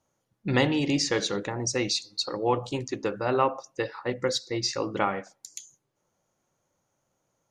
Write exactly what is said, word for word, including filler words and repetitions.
Many research organizations are working to develop the hyperspatial drive.